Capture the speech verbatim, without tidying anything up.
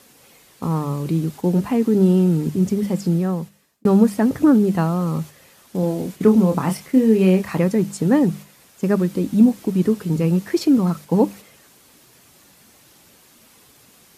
아, 우리 육공팔구 님 인증사진이요. 너무 상큼합니다. 어, 비록 뭐 마스크에 가려져 있지만 제가 볼 때 이목구비도 굉장히 크신 것 같고